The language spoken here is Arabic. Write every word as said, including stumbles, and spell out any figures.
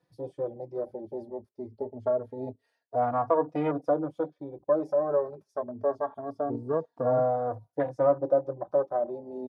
السوشيال ميديا في الفيسبوك، تيك توك، مش عارف إيه. أنا أعتقد إن هي بتساعدنا بشكل كويس أوي لو أنت استخدمتها صح مثلًا، بالضبط آه. آآ في حسابات بتقدّم محتوى تعليمي،